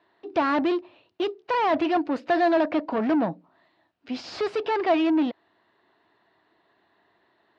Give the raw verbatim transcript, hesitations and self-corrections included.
ടാബിൽ ഇത്രയധികം പുസ്തകങ്ങളൊക്കെ കൊള്ളുമോ? വിശ്വസിക്കാൻ കഴിയുന്നില്ല.